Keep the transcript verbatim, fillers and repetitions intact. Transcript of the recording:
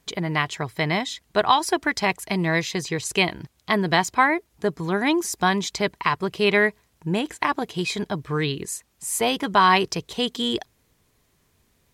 and a natural finish, but also protects and nourishes your skin. And the best part? The blurring sponge tip applicator makes application a breeze. Say goodbye to cakey,